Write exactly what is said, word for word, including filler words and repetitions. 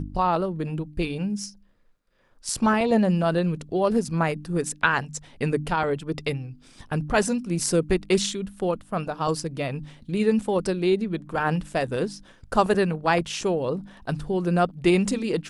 parlor window panes, smiling and nodding with all his might to his aunt in the carriage within. And presently Sir Pitt issued forth from the house again, leading forth a lady with grand feathers, covered in a white shawl, and holding up daintily a